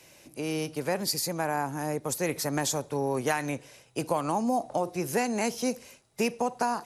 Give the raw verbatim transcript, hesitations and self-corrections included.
Η κυβέρνηση σήμερα υποστήριξε μέσω του Γιάννη Οικονόμου ότι δεν έχει τίποτα